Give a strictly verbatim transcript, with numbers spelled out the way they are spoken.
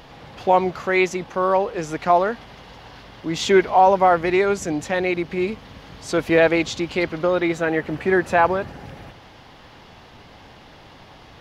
Plum Crazy Pearl is the color. We shoot all of our videos in ten eighty p, so if you have H D capabilities on your computer, tablet,